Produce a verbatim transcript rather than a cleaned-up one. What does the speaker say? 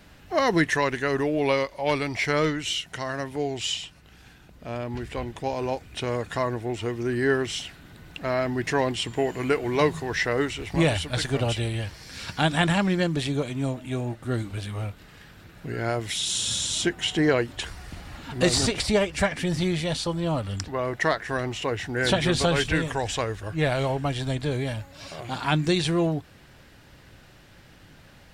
Uh, we try to go to all uh, island shows, carnivals. Um, we've done quite a lot uh, carnivals over the years. And we try and support the little local shows as much yeah, as the that's a good ones. idea, yeah. And and how many members you got in your, your group, as it were? We have sixty-eight. There's sixty-eight tractor enthusiasts on the island? Well, tractor and stationary engine, but station, they do yeah. cross over. Yeah, I imagine they do, yeah. Uh, and these are all